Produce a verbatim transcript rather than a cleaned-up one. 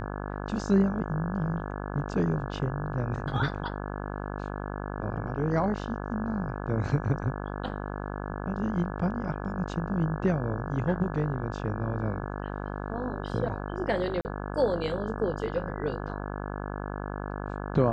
就是要赢啊，你最有钱这样子，哦，他就要死赢啊，对，他就赢把你阿妈的钱都赢掉了，以后不给你们钱哦，这样子。好好笑，就是感觉你过年或是过节就很热闹。